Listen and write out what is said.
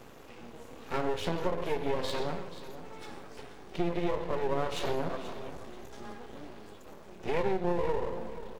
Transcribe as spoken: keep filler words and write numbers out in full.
हाम्रो सम्पर्क एरियासँग केडिया परिवारसँग धेरै